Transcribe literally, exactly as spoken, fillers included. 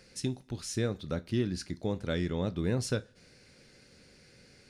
cinco por cento daqueles que contraíram a doença